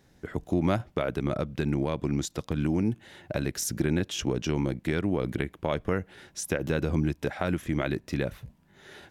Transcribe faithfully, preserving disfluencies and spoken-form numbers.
الحكومة بعدما أبدى النواب المستقلون أليكس غرينتش وجو ماكجير وغريغ بايبر استعدادهم للتحالف مع الائتلاف.